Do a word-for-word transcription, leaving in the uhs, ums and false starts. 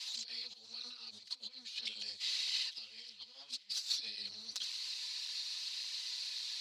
בירומן הביקורים של אריאל הורוביץ.